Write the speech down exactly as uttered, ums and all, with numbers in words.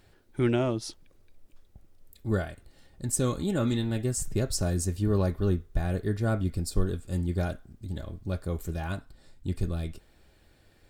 who knows? Right. And so, you know, I mean, and I guess the upside is if you were like really bad at your job, you can sort of, and you got, you know, let go for that, you could like